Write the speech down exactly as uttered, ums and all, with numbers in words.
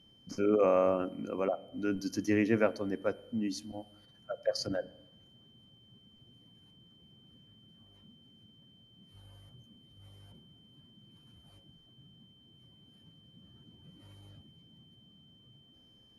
de, euh, voilà, de, de te diriger vers ton épanouissement personnel.